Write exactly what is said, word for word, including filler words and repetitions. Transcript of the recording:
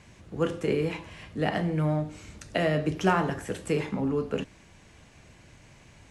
وارتاح، لأنه بيطلع لك ترتاح مولود برج